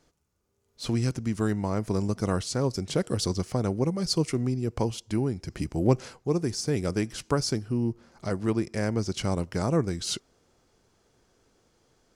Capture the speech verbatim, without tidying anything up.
So we have to be very mindful and look at ourselves and check ourselves and find out, what are my social media posts doing to people? What what are they saying? Are they expressing who I really am as a child of God? Or are they